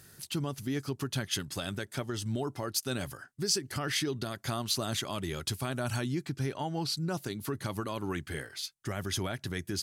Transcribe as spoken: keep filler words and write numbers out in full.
Two-month vehicle protection plan that covers more parts than ever. Visit carshield.com slash audio to find out how you could pay almost nothing for covered auto repairs. Drivers who activate this